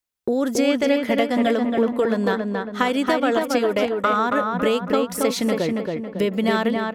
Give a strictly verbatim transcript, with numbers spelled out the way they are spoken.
ഊർജേതര ഘടകങ്ങളും ഉൾക്കൊള്ളുന്ന ഹരിത വളർച്ചയുടെ ആറ് ബ്രേക്ക് ഔട്ട് സെഷനുകൾ വെബിനാറിൽ